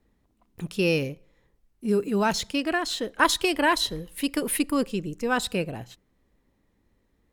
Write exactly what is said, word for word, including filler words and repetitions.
que é, eu, eu acho que é graxa, acho que é graxa, fica, ficou aqui dito, eu acho que é graxa.